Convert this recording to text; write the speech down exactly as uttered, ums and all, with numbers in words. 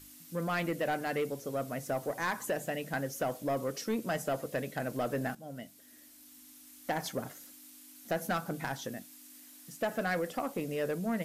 reminded that I'm not able to love myself or access any kind of self-love or treat myself with any kind of love in that moment. That's rough. That's not compassionate. Steph and I were talking the other morning.